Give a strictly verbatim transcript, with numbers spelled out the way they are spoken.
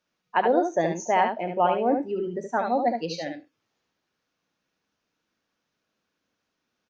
Adolescent self-employment during the summer vacation.